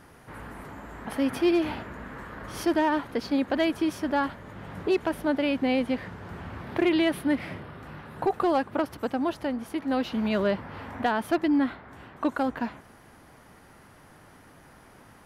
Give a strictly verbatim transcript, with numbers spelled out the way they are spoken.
зайти сюда, точнее подойти сюда и посмотреть на этих прелестных куколок, просто потому что они действительно очень милые. Да, особенно куколка